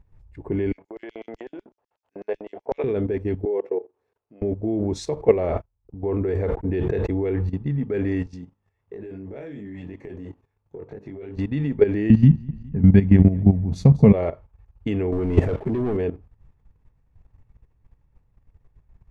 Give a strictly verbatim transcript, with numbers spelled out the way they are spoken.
Cukalel gurel ngel nani holla mbege goto mo gubu sokola gondo e hakkunde tatiwalji ɗiɗi ɓaleji eɗen mbawi wiide kadi ko tatiwalji ɗiɗi ɓaleji e mbege mo gubu sokola ina woni hakkunde mumen.